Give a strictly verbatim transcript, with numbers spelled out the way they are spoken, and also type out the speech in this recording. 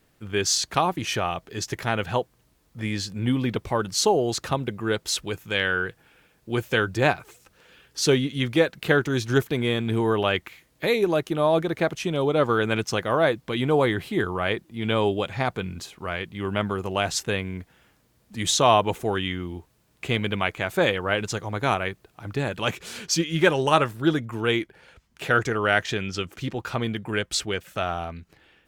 this coffee shop is to kind of help these newly departed souls come to grips with their with their death. So you, you get characters drifting in who are like, hey, like, you know, I'll get a cappuccino, whatever. And then it's like, all right, but you know why you're here, right? You know what happened, right? You remember the last thing you saw before you came into my cafe, right? It's like, oh my God, I, I'm dead. Like, so you get a lot of really great character interactions of people coming to grips with um,